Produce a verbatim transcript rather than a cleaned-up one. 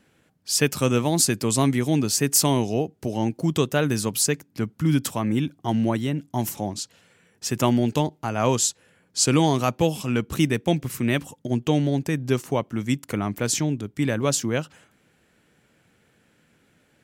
Cette redevance est aux environs de sept cents euros pour un coût total des obsèques de plus de trois mille en moyenne en France. C'est un montant à la hausse. Selon un rapport, le prix des pompes funèbres ont augmenté deux fois plus vite que l'inflation depuis la loi Sueur.